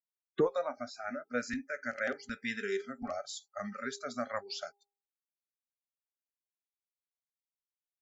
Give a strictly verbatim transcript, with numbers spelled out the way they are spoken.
Tota la façana presenta carreus de pedra irregulars amb restes d'arrebossat.